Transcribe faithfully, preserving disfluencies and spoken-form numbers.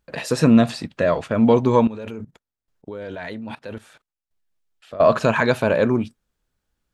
الاحساس النفسي بتاعه، فاهم؟ برضه هو مدرب ولاعيب محترف، فاكتر حاجه فرقاله